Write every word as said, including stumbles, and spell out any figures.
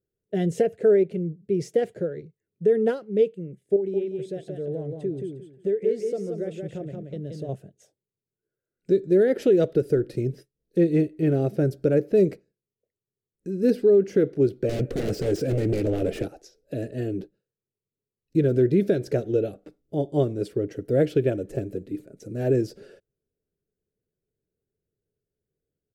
and Seth Curry can be Steph Curry. They're not making forty-eight percent of their long twos. There is some regression coming in this offense. They're actually up to thirteenth in, in offense, but I think this road trip was bad process, and they made a lot of shots. And, you know, their defense got lit up on, on this road trip. They're actually down to tenth in defense, and that is